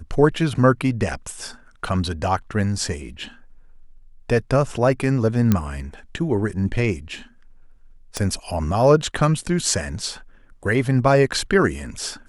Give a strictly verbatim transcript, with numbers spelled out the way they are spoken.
The porch's murky depths comes a doctrine sage, that doth liken living mind to a written page. Since all knowledge comes through sense, graven by experience,